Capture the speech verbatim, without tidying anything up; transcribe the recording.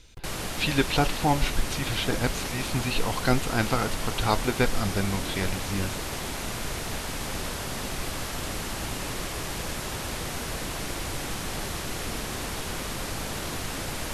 Viele plattformspezifische Apps ließen sich auch ganz einfach als portable Webanwendung realisieren.